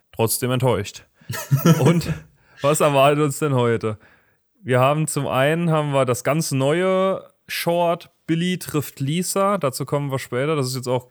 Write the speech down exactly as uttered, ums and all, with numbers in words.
trotzdem enttäuscht. Und was erwartet uns denn heute? Wir haben zum einen haben wir das ganz neue Short Billy trifft Lisa. Dazu kommen wir später. Das ist jetzt auch